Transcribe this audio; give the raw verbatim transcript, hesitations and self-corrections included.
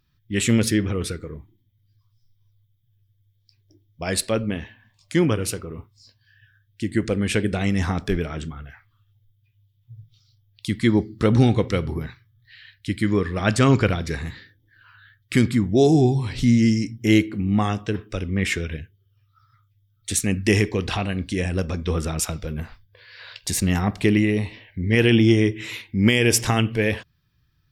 یشوع مسیح بھروسہ کرو. بائیس پد میں کیوں بھروسہ کرو؟ کیونکہ پرمیشور کے دائنے ہاتھ پہ وراجمان ہے، کیونکہ وہ پربھوؤں کا پربھو ہے، کیونکہ وہ راجاؤں کا راجا ہے، کیونکہ وہ ہی ایک ماتر پرمیشور ہے جس نے دیہ کو دھارن کیا ہے لگ بھگ دو ہزار سال پہلے، جس نے آپ کے لیے، میرے لیے، میرے استھان پہ